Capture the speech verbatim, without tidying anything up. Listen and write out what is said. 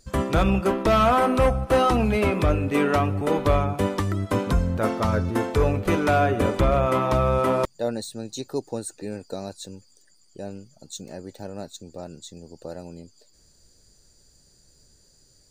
Namgapa noktang ni mandirang kuba Taka ditong tilayaba Daun asmang jiko phone screen kang achum yan aching abi tharana aching ban aching nuku parang unim